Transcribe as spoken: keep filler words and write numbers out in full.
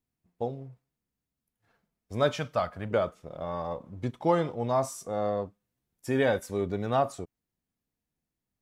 Бум. Значит так, ребят, биткоин у нас теряет свою доминацию.